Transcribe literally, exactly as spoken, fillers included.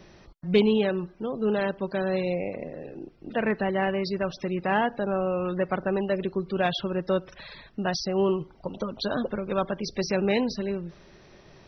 Veníem no, d'una època de, de retallades i d'austeritat. En el Departament d'Agricultura, sobretot, va ser un, com tots, eh, però que va patir especialment. Se li